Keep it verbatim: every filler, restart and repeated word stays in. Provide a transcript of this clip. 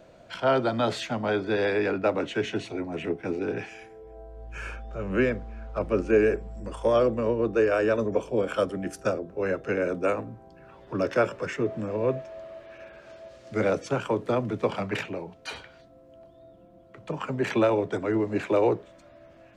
אחד אנס שם איזה ילדה בת שש עשרה, משהו כזה. אתה מבין? אבל זה מכוער מאוד. היה לנו בחור אחד, הוא נפטר, הוא היה פרא אדם. הוא לקח פשוט מאוד ורצח אותם בתוך המכלאות. בתוך המכלאות, הם היו במכלאות